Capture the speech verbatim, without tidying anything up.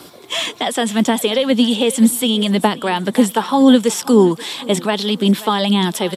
That sounds fantastic. I don't know whether you hear some singing in the background because the whole of the school has gradually been filing out over